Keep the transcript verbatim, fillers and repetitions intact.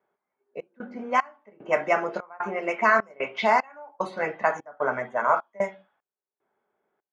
E tutti gli altri che abbiamo trovati nelle camere c'erano o sono entrati dopo la mezzanotte?